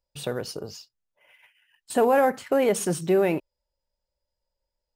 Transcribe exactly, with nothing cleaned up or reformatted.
services. So what Ortelius is doing